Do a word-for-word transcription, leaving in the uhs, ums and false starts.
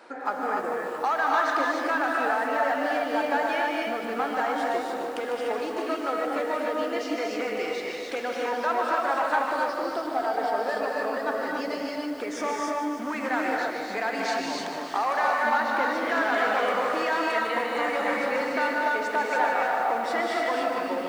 Acuerdo. Ahora más que nunca la ciudadanía de aquí en la calle nos demanda esto, que los políticos nos dejemos de dimes y de diretes, que nos pongamos a trabajar todos juntos para resolver los problemas que tienen, que son muy graves, gravísimos. Ahora más que nunca la metodología, como dice Presidenta, está clara, consenso político,